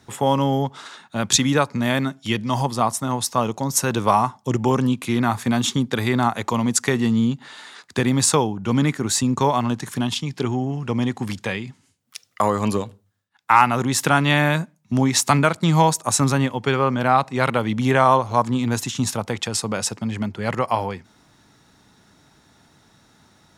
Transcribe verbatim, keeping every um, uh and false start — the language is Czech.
mikrofonu přivítat nejen jednoho vzácného hosta, ale dokonce dva odborníky na finanční trhy, na ekonomické dění, kterými jsou Dominik Rusínko, analytik finančních trhů. Dominiku, vítej. Ahoj, Honzo. A na druhé straně můj standardní host, a jsem za něj opět velmi rád, Jarda Vybíral, hlavní investiční strateg ČSOB Asset Managementu. Jardo, ahoj.